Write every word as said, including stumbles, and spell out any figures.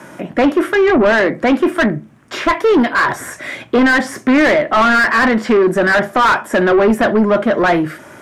Thank you for your word. Thank you for checking us in our spirit, on our attitudes and our thoughts and the ways that we look at life.